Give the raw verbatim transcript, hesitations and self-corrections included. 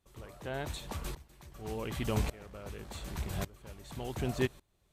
like that, or if you don't care about it, you can have a fairly small transition.